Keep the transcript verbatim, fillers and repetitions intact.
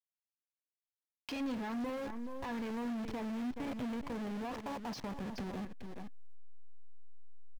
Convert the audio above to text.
Kenny Gamble agregó inicialmente el eco del bajo a su apertura.